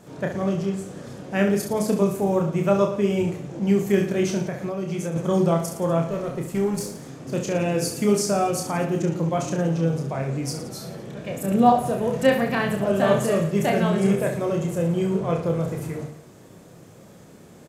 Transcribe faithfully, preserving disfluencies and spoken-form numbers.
technologies. I am responsible for developing new filtration technologies and products for alternative fuels, such as fuel cells, hydrogen combustion engines, biodiesels. Okay, so lots of different kinds of alternative lots of different technologies. new technologies and new alternative fuel.